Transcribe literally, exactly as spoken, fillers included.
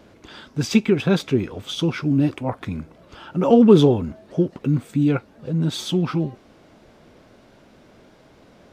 The Secret History of Social Networking, and Always On, Hope and Fear in the Social